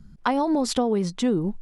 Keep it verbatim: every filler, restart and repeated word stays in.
I almost always do.